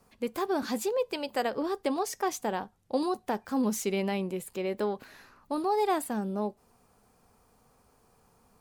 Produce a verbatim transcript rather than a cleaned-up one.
で多分初めて見たらうわってもしかしたら思ったかもしれないんですけれど、小野寺さんの